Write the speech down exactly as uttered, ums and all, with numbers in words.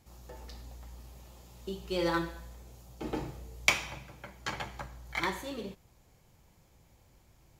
Y queda así, miren.